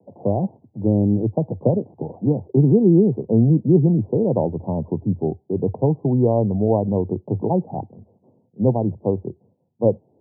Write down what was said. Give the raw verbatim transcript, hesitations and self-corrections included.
trust, then it's like a credit score. Yes, it really is. And you, you hear me say that all the time for people. The closer we are and the more I know, because life happens. Nobody's perfect. But